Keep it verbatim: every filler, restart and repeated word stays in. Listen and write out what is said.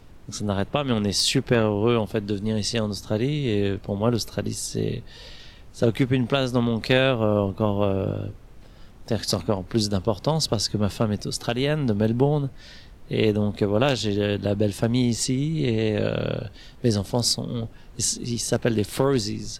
Donc ça n'arrête pas, mais on est super heureux en fait de venir ici en Australie. Et pour moi, l'Australie, c'est ça occupe une place dans mon cœur euh, encore, euh, peut-être que c'est encore plus d'importance parce que ma femme est australienne de Melbourne. Et donc euh, voilà, j'ai de la belle famille ici et euh, mes enfants sont, ils, ils s'appellent des Furzies.